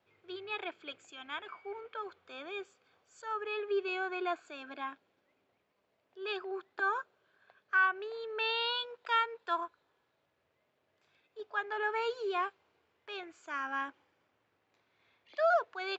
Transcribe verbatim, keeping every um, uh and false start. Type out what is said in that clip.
vine a reflexionar junto a ustedes sobre el video de la cebra. ¿Les gustó? A mí me encantó. Y cuando lo veía, pensaba, todo puede